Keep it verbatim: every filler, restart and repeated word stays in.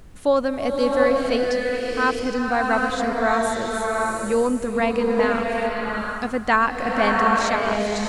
For them at their very feet, half hidden by rubbish and grasses, yawned the ragged mouth of a dark abandoned shaft.